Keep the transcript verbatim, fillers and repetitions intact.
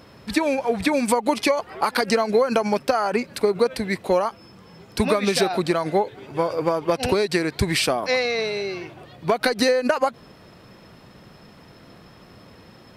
ubyumva gutyo akagira ngo wenda motari twebwe tubikora tugamije kugira ngo batwegere tubishaka bakagenda